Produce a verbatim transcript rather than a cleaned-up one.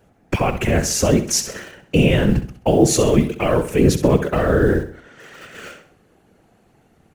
podcast sites, and also our Facebook, our